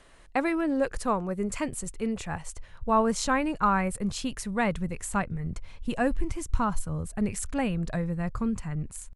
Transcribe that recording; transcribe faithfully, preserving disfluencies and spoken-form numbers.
Everyone looked on with intensest interest, while with shining eyes and cheeks red with excitement, he opened his parcels and exclaimed over their contents.